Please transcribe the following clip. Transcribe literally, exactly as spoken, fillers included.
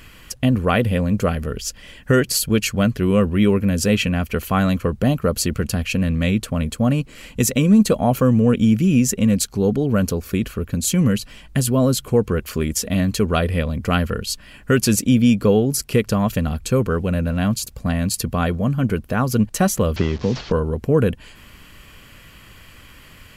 and ride-hailing drivers. Hertz, which went through a reorganization after filing for bankruptcy protection in May twenty twenty, is aiming to offer more E Vs in its global rental fleet for consumers as well as corporate fleets and to ride-hailing drivers. Hertz's E V goals kicked off in October when it announced plans to buy one hundred thousand Tesla vehicles for a reported